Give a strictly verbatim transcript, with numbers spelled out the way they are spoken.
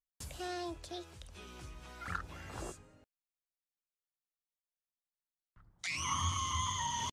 Pancake.